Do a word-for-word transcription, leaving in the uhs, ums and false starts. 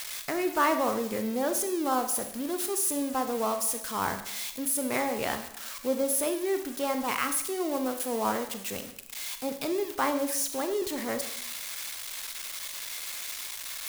Every Bible reader knows and loves that beautiful scene by the well of Sychar in Samaria, where the Savior began by asking a woman for water to drink, and ended by explaining to her